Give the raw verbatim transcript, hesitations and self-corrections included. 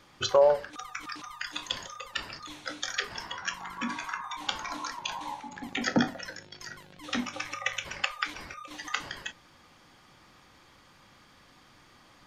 Что?